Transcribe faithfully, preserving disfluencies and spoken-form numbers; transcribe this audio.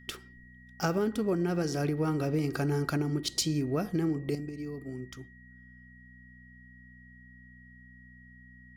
Abantu bonna bazaalibwa nga benkanankana mu kitiibwa ne mu ddembe ly'obuntu.